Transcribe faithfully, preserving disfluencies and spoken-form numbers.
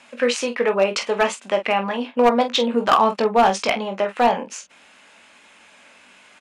give her secret away to the rest of the family, nor mention who the author was to any of their friends.